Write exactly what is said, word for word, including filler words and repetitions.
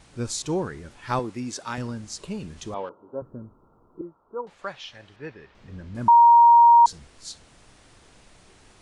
The story of how these islands came into our possession is still fresh and vivid in the memory of citizens.